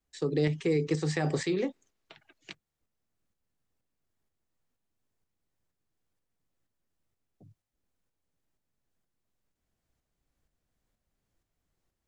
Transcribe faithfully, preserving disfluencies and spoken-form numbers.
¿Eso crees que, que eso sea posible?